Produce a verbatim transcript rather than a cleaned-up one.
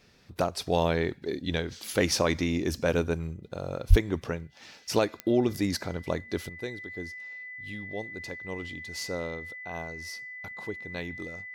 That's why, you know, Face I D is better than uh, fingerprint. It's like all of these kind of like different things, because you want the technology to serve as a quick enabler